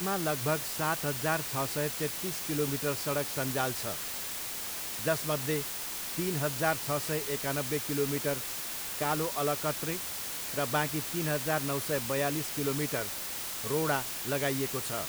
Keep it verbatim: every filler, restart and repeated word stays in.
मा लगभग सात हजार छ सय तेत्तिस किलोमिटर सडक सञ्जाल छ, जसमध्ये तीन हजार छ सय एकानब्बे किलोमिटर कालो अलकत्रे र बाँकी तीन हजार नौ सय बयालिस किलोमिटर रोडा लगाइएको छ।